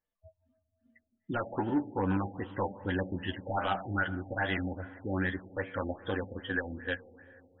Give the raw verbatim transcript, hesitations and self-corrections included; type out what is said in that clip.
L'altro gruppo non accettò quella che giudicava un'arbitraria innovazione rispetto alla storia precedente.